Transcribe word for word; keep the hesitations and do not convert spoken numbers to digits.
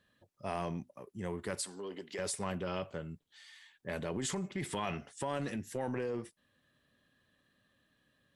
Um, you know, we've got some really good guests lined up, and and uh, we just want it to be fun, fun, informative.